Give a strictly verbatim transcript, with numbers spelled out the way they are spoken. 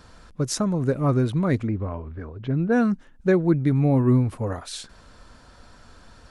but some of the others might leave our village, and then there would be more room for us.